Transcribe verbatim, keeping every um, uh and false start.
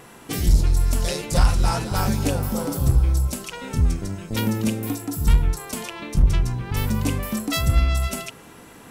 ẹja lálá yẹn mọ́.